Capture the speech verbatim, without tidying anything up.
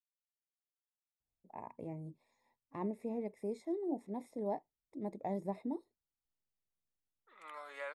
أ- يعني اعمل فيها ريلاكسيشن وفي نفس الوقت ما تبقاش زحمة.